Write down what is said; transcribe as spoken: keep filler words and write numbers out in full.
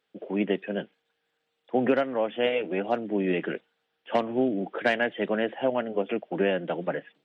고위 대표는 동결한 러시아의 외환 보유액을 전후 우크라이나 재건에 사용하는 것을 고려해야 한다고 말했습니다.